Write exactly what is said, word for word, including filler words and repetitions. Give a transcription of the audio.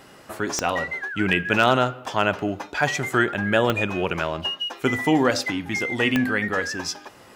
fruit salad. You'll need banana, pineapple, passion fruit and melon head watermelon. For the full recipe, visit Leading Greengrocers.